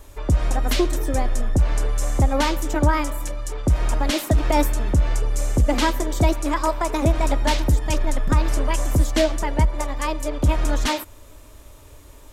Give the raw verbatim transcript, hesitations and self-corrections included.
oder was Gutes zu rappen. Deine Rhymes sind schon Rhymes, aber nicht so die besten. Du gehörst zu den Schlechten, hör auf weiterhin deine Wörter zu sprechen, deine peinlichen Wacken zu stören. Beim Rappen deine Reime sind Ketten nur Scheiß.